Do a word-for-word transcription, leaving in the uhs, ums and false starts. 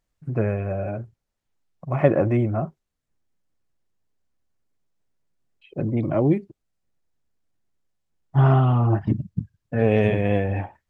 ده واحد قديم، ها؟ مش قديم قوي. آه. آه.